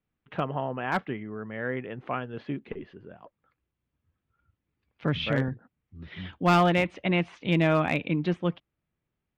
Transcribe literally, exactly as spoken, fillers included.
come home after you were married and find the suitcases out. For sure. Right? Mm-hmm. Well, and it's, and it's, you know, I, and just looking